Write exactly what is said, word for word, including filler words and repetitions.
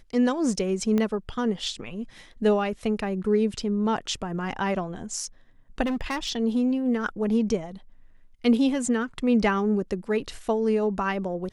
In those days he never punished me, though I think I grieved him much by my idleness. But in passion he knew not what he did, and he has knocked me down with the great folio Bible which